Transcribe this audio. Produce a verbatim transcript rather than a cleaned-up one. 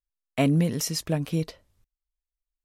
Anmeldelsesblanket